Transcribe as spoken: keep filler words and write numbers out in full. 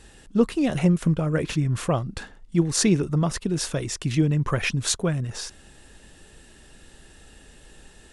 Looking at him from directly in front, you will see that the muscular's face gives you an impression of squareness.